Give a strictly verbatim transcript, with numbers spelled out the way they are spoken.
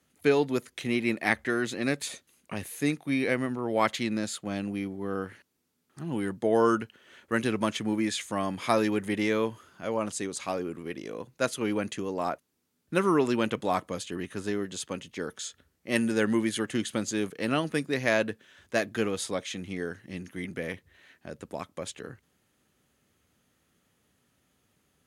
filled with Canadian actors in it. I think we, I remember watching this when we were, I don't know, we were bored, rented a bunch of movies from Hollywood Video. I want to say it was Hollywood Video. That's what we went to a lot. Never really went to Blockbuster because they were just a bunch of jerks. And their movies were too expensive. And I don't think they had that good of a selection here in Green Bay at the Blockbuster.